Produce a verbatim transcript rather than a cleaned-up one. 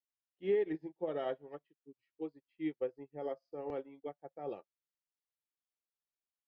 que eles encorajam atitudes positivas em relação à língua catalã.